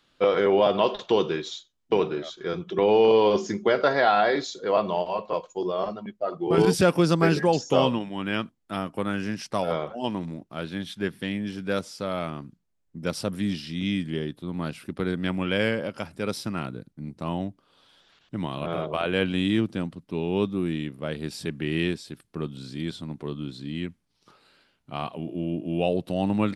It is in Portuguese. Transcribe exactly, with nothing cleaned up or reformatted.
Eu, eu anoto todas, todas. Entrou cinquenta reais, eu anoto, a fulana me Mas isso pagou, é a coisa mais do execução. autônomo, né? Ah, quando a gente está É, autônomo, a gente depende dessa, dessa vigília e tudo mais. Porque, por exemplo, minha mulher é carteira assinada. Então, irmão, ela é, trabalha ali o tempo todo e vai receber se produzir, se não produzir. Ah, o, o- o autônomo ele